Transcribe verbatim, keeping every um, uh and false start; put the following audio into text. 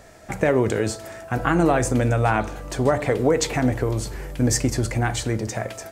their odours and analyse them in the lab to work out which chemicals the mosquitoes can actually detect.